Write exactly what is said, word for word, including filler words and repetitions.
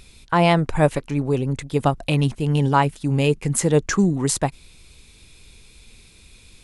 I am perfectly willing to give up anything in life you may consider too respect.